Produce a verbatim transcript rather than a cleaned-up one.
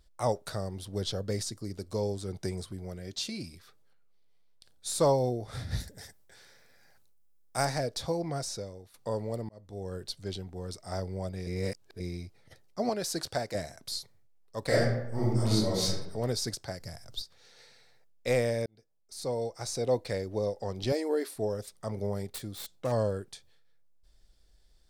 outcomes, which are basically the goals and things we want to achieve. So I had told myself on one of my boards, vision boards, I wanted a, I wanted six pack abs. Okay. I wanted six pack abs. And so I said, okay, well, on January fourth, I'm going to start